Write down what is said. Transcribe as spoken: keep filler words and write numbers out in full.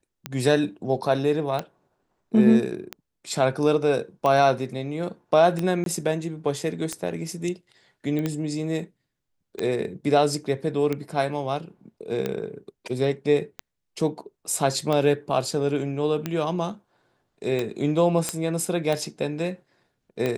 Güzel vokalleri var. Hı hı. Ee, Şarkıları da bayağı dinleniyor. Bayağı dinlenmesi bence bir başarı göstergesi değil. Günümüz müziğini e, birazcık rap'e doğru bir kayma var. Ee, Özellikle çok saçma rap parçaları ünlü olabiliyor ama e, ünlü olmasının yanı sıra gerçekten de e,